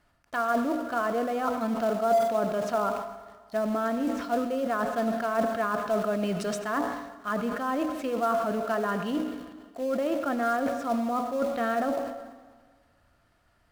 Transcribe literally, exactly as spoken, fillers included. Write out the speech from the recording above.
तालुक कार्यालय अन्तर्गत पर्दछ र मानिसहरूले रासन कार्ड प्राप्त गर्ने जस्ता आधिकारिक सेवाहरूका लागि कोडैकनालसम्मको टाढो